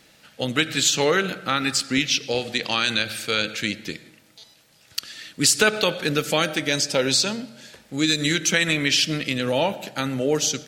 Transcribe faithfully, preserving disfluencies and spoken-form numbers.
on British soil and its breach of the I N F uh, Treaty. We stepped up in the fight against terrorism with a new training mission in Iraq and more support